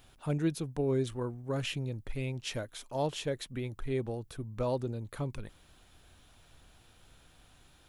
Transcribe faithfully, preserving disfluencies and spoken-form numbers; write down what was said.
Hundreds of boys were rushing and paying checks, all checks being payable to Belden and Company.